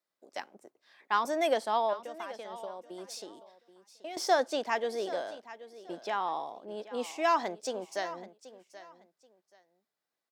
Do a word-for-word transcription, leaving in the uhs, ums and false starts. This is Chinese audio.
这样子。然后是那个时候就发现说，比起因为设计它就是一个比较你你需要很竞争。